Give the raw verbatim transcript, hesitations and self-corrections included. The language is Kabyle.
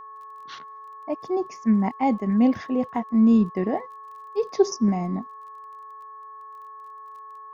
Akken i isemma Adem i lexliqat-nni yeddren, i ttusemman.